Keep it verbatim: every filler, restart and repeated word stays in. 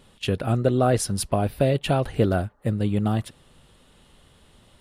under license by Fairchild Hiller in the United